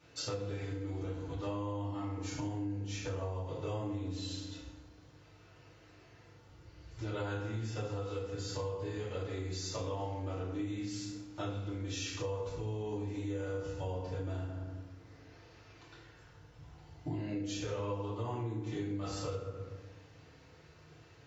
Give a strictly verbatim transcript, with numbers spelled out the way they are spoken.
صد نور خدا همچون چراغدانی است. در حدیث از حضرت صادق علیه السلام مروی است: المشکات هی فاطمه. اون چراغدانی که مثل